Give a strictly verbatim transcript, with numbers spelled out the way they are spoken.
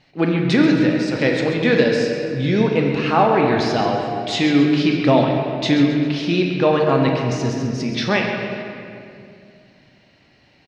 When you do this, okay, so when you do this, you empower yourself to keep going, to keep going on the consistency train.